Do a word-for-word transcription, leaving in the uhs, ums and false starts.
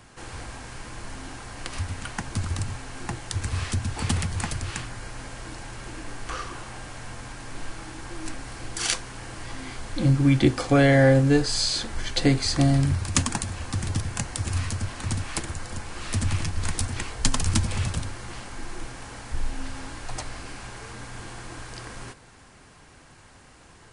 And we declare this, which takes in